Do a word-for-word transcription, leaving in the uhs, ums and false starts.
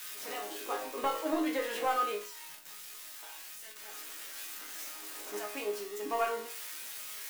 ubundi ugejeje hano n'iki ndakwinginze mbabarira